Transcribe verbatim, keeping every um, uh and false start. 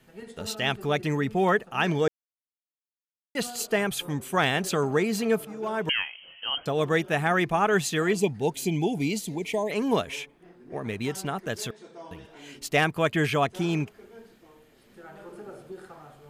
The Stamp Collecting Report, I'm Lloyd. Stamps from France are raising a few eyebrows. Celebrate the Harry Potter series of books and movies, which are English. Or maybe it's not that surprising. Stamp collector Joachim